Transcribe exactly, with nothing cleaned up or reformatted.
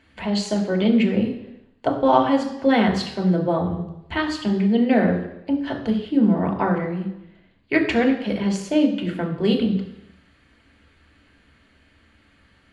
Pesh suffered injury. The ball has glanced from the bone, passed under the nerve, and cut the humeral artery. Your tourniquet has saved you from bleeding.